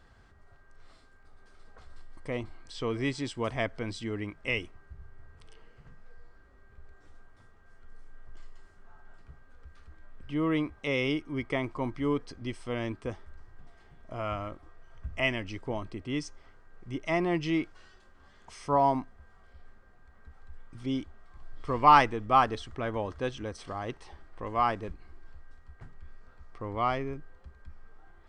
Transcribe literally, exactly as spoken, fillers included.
Okay, so this is what happens during A. During A, we can compute different uh, energy quantities. The energy from the provided by the supply voltage, let's write provided provided